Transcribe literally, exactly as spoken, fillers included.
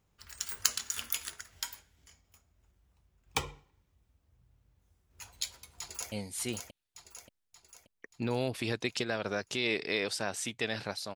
en sí. No, fíjate que la verdad que, eh, o sea, sí tienes razón.